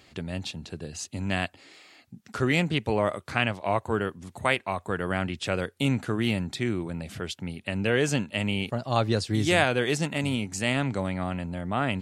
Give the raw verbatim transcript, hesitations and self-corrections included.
dimension to this in that Korean people are kind of awkward or quite awkward around each other in Korean too when they first meet. And there isn't any... For an obvious reason. Yeah, there isn't any exam going on in their mind.